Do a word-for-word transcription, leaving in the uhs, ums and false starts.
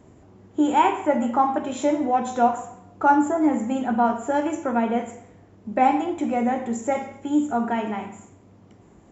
He adds that the competition watchdog's concern has been about service providers banding together to set fees or guidelines